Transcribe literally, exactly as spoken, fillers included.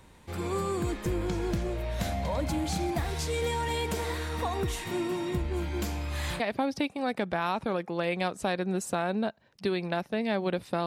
孤独，我就是那只流泪的红烛。If I was taking like a bath or like laying outside in the sun doing nothing, I would have felt